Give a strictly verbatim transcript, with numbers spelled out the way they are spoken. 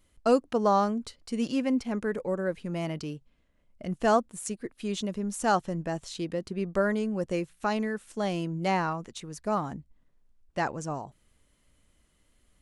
Oak belonged to the even-tempered order of humanity, and felt the secret fusion of himself and Bathsheba to be burning with a finer flame now that she was gone. That was all.